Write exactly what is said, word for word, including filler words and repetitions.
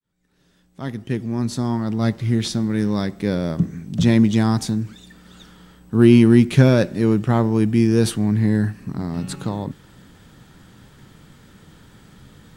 If I could pick one song, I'd like to hear somebody like uh, Jamie Johnson re recut. It would probably be this one here. Uh, it's called